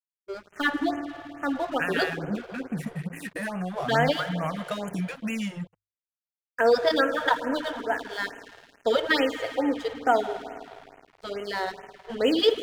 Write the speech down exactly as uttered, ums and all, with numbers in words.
Hàn Quốc, Hàn Quốc hoặc À, Đức. Đức, Đức. Thế ông muốn bảo là Đấy. bạn nói một câu tiếng Đức đi. Ừ, thế nó nó đọc nguyên một đoạn là tối nay sẽ có một chuyến tàu, rồi là mấy lít